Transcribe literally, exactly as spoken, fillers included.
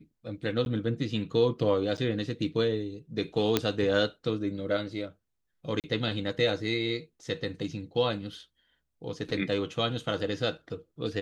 En pleno dos mil veinticinco todavía se ven ese tipo de, de cosas, de datos, de ignorancia. Ahorita imagínate hace setenta y cinco años o setenta y ocho años para ser exacto. O